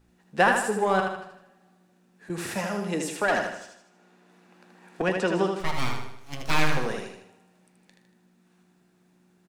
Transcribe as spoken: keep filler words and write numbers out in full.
That's the one who found his friends, went to look for him in Galilee.